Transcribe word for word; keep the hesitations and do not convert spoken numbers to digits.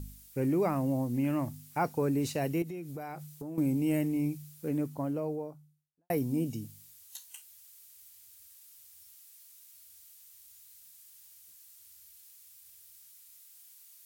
pẹ̀lú àwọn mìíràn. A kò lè ṣàdédé gba ohun ìní ẹni ẹnìkan lọ́wọ́ láì nídìí.